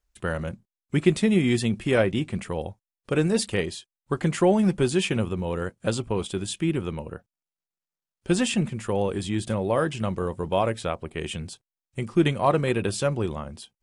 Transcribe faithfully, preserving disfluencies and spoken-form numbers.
experiment, we continue using P I D control, but in this case, we're controlling the position of the motor as opposed to the speed of the motor. Position control is used in a large number of robotics applications, including automated assembly lines.